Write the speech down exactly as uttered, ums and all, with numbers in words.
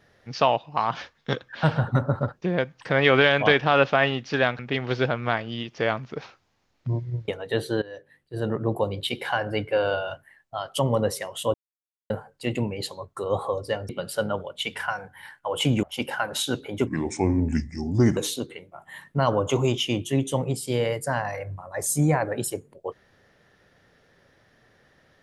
林少华。对，可能有的人对他的翻译质量并不是很满意，这样子。嗯，演了就是就是如果你去看这个呃中文的小说，就就没什么隔阂这样。本身呢，我去看我去有去看视频，就比如说旅游类的视频吧，那我就会去追踪一些在马来西亚的一些博